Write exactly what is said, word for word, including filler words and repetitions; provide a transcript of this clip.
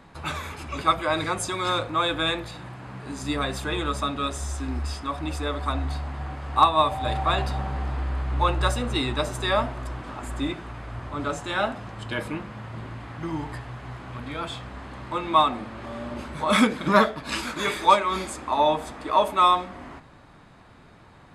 Ich habe hier eine ganz junge, neue Band. Sie heißt Radio Los Santos, sind noch nicht sehr bekannt, aber vielleicht bald. Und das sind sie. Das ist der Asti. Und das ist der Steffen, Luke und Josh und Manu. Und wir freuen uns auf die Aufnahmen.